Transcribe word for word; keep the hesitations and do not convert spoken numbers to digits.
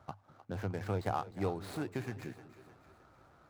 啊。那顺便说一下啊，有四就是指